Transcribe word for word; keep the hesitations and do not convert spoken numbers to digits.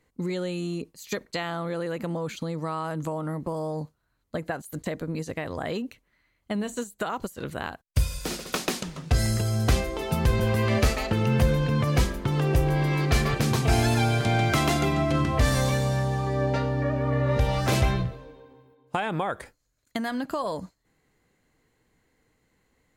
really stripped down, really like emotionally raw and vulnerable. Like that's the type of music I like. And this is the opposite of that. Hi, I'm Mark. And I'm Nicole.